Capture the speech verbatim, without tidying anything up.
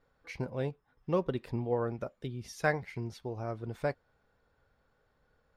Unfortunately, nobody can warrant that these sanctions will have an effect.